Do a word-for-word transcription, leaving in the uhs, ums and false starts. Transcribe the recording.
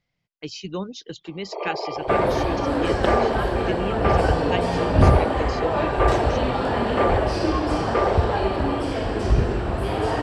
Així doncs, els primers caces a tracció soviètics tenien desavantatges respecte al seu predecessor.